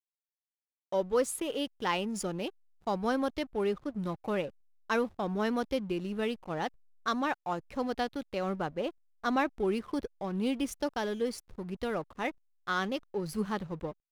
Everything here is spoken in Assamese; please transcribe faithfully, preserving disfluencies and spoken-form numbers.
অৱশ্যে এই ক্লায়েণ্টজনে সময়মতে পৰিশোধ নকৰে আৰু সময়মতে ডেলিভাৰী কৰাত আমাৰ অক্ষমতাটো তেওঁৰ বাবে আমাৰ পৰিশোধ অনিৰ্দিষ্টকাললৈ স্থগিত ৰখাৰ আন এক অজুহাত হ'ব।